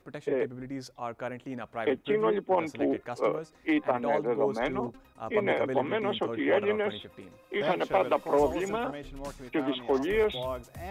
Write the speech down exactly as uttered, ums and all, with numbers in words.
protection capabilities are currently in a private preview for selected customers, and it all goes to uh, public availability in third quarter of twenty fifteen. Είχαν πάντα πρόβλημα και δυσκολίες